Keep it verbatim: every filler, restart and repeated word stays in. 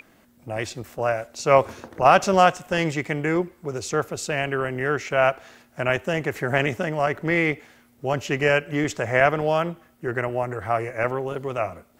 nice and flat. So lots and lots of things you can do with a surface sander in your shop. And I think if you're anything like me, once you get used to having one, you're going to wonder how you ever lived without it.